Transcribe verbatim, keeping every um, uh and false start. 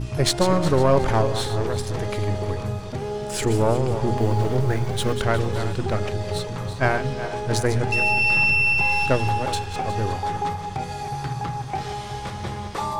They stormed the royal palace and arrested the king and queen, threw all who bore noble names or titles into dungeons, and, as they had government of their own.